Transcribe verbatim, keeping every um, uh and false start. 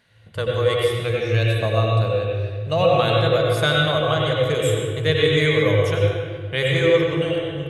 Tabii o ekstra ücret falan tabii. Normalde bak sen normal yapıyorsun. Bir de reviewer olacak. Reviewer bunu